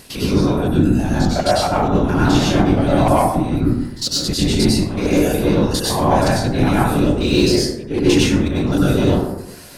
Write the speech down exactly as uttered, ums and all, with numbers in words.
Substituting